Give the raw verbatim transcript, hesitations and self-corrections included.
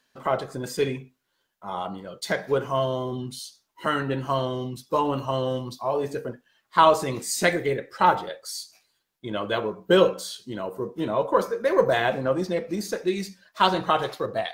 projects in the city. Um, you know, Techwood Homes, Herndon Homes, Bowen Homes, all these different housing segregated projects, you know, that were built, you know, for, you know, of course they, they were bad. You know, these these these housing projects were bad.